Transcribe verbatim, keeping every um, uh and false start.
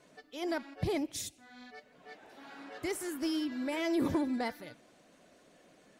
In a pinch, this is the manual method.